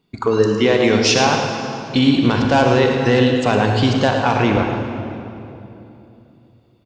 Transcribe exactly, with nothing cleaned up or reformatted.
del diario Ya y más tarde del falangista Arriba.